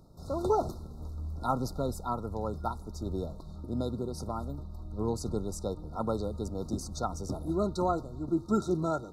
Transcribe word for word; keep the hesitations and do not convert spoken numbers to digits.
Going well. Out of this place, out of the void, back for T V A. We may be good at surviving, but we're also good at escaping. I wager it gives me a decent chance, isn't it? You won't die, though. You'll be brutally murdered.